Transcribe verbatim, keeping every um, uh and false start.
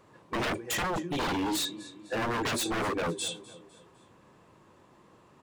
We have two E's, and we've got some other notes.